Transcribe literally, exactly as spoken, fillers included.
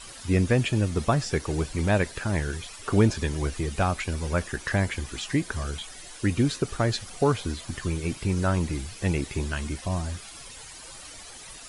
The invention of the bicycle with pneumatic tires, coincident with the adoption of electric traction for streetcars, reduced the price of horses between eighteen ninety and eighteen ninety-five.